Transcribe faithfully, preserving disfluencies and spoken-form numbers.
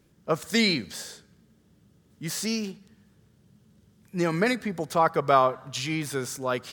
of thieves. You see, you know, many people talk about Jesus like